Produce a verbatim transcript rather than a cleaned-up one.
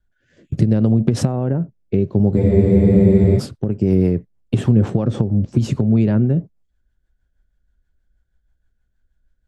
estoy entrenando muy pesado ahora, eh, como que es porque es un esfuerzo físico muy grande.